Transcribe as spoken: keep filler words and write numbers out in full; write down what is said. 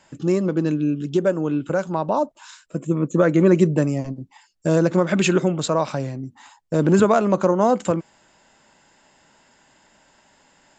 الاثنين ما بين الجبن والفراخ مع بعض، فتبقى بتبقى جميله جدا يعني. آه، لكن ما بحبش اللحوم بصراحه يعني. آه، بالنسبه بقى للمكرونات،